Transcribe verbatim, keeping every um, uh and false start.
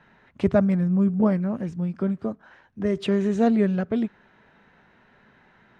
que también es muy bueno, es muy icónico. De hecho, ese salió en la película